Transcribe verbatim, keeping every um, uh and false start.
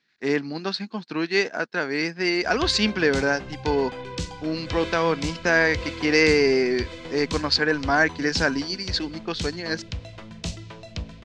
El mundo se construye a través de algo simple, ¿verdad? Tipo un protagonista que quiere eh, conocer el mar, quiere salir y su único sueño es